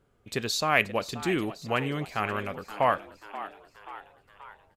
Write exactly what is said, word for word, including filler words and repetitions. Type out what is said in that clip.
to decide what to do when you encounter another card.